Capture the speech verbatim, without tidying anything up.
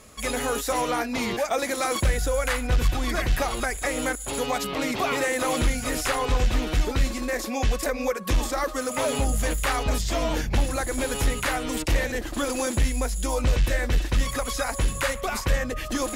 In the hearse, all I need. I lick a lot of things, so it ain't nothing squeeze. Cop back, aim at it, watch it bleed. It ain't on me, it's all on you. Believe your next move, will tell me what to do. So I really wouldn't move if I was you. Move like a militant, got loose cannon. Really wouldn't be much, do a little damage. Get a couple shots to the bank, keep standing. You'll be